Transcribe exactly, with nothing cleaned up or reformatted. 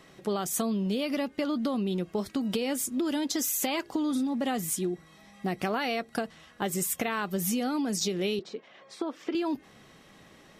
população negra pelo domínio português durante séculos no Brasil. Naquela época, as escravas e amas de leite sofriam